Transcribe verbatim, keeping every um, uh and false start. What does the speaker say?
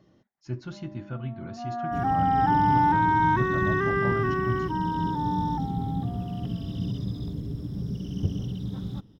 Cette société fabrique de l'acier structural et d'autres matériaux, notamment pour Orange County.